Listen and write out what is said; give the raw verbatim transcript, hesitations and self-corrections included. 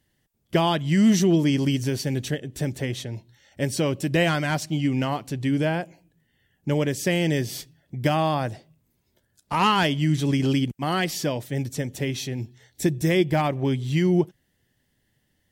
God usually leads us into tra- temptation. And so today I'm asking you not to do that. No, what it's saying is, God, I usually lead myself into temptation. Today, God, will you